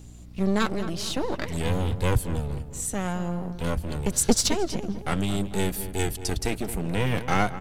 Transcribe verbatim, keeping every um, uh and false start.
you're not really sure. Yeah, definitely. So definitely, it's it's changing. I mean, if if to take it from there, I